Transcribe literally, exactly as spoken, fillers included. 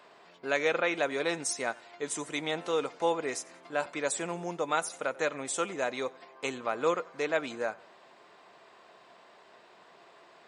La guerra y la violencia, el sufrimiento de los pobres, la aspiración a un mundo más fraterno y solidario, el valor de la vida.